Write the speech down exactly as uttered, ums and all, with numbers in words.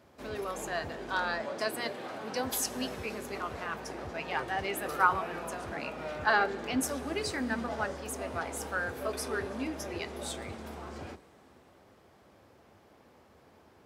Really well said. Uh, it doesn't, we don't squeak because we don't have to, but yeah, that is a problem in its own right. Um, and so what is your number one piece of advice for folks who are new to the industry?